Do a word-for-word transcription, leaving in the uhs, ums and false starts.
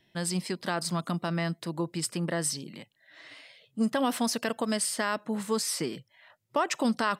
infiltrados no acampamento golpista em Brasília. Então, Afonso, eu quero começar por você. Pode contar